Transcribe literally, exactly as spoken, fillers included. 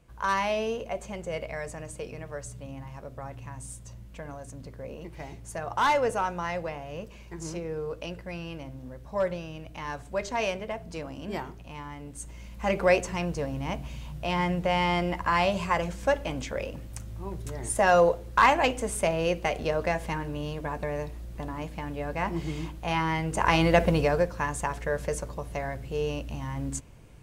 I attended Arizona State University, and I have a broadcast journalism degree. Okay. So I was on my way mm-hmm. to anchoring and reporting, of which I ended up doing, yeah. and had a great time doing it. And then I had a foot injury. Oh, dear. So I like to say that yoga found me rather than I found yoga. Mm-hmm. And I ended up in a yoga class after physical therapy, and